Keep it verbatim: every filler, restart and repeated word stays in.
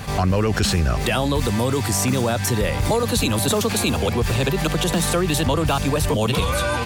on Moto Casino. Download the Moto Casino app today. Moto Casino is a social casino. Void where prohibited. No purchase necessary. Visit moto dot U S for more details.